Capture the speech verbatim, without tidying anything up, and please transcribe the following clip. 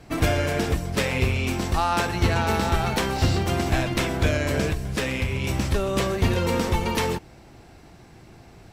Birthday Aryas, happy birthday to you.